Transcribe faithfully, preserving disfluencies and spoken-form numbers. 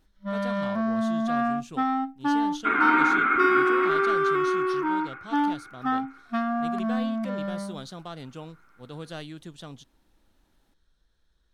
大家好，我是赵君硕，你现在收听的是北中台战情室直播的 Podcast 版本。每个礼拜一跟礼拜四晚上八点钟，我都会在 YouTube 上